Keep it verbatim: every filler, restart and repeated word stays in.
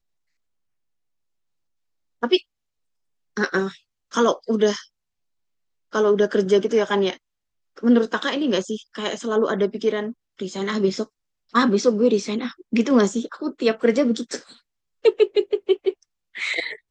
Tapi uh-uh, kalau udah kalau udah kerja gitu ya kan ya, menurut kakak ini nggak sih kayak selalu ada pikiran resign ah besok, ah besok gue resign ah gitu nggak sih? Aku tiap kerja begitu.